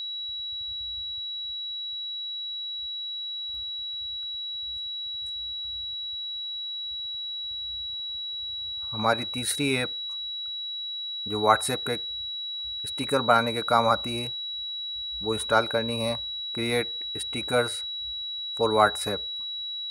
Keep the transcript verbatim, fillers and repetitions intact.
हमारी तीसरी ऐप जो व्हाट्सएप के स्टिकर बनाने के काम आती है वो इंस्टॉल करनी है, क्रिएट स्टिकर्स फॉर व्हाट्सएप।